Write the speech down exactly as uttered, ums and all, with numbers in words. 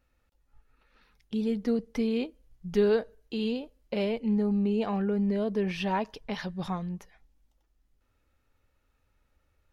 Il est doté de et est nommé en l'honneur de Jacques Herbrand.